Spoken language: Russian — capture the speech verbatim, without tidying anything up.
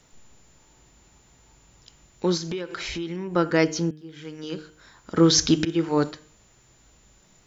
узбек фильм богатенький жених русский перевод